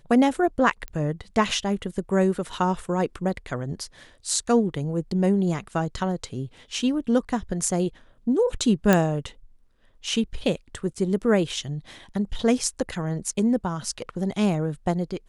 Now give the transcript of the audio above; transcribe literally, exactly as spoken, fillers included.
Whenever a blackbird dashed out of the grove of half-ripe red currants, scolding with demoniac vitality, she would look up and say, "Naughty bird!" She picked with deliberation and placed the currants in the basket with an air of benedict